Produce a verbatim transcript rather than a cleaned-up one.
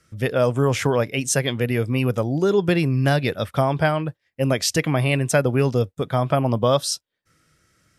a real short, like eight second video of me with a little bitty nugget of compound and like sticking my hand inside the wheel to put compound on the buffs.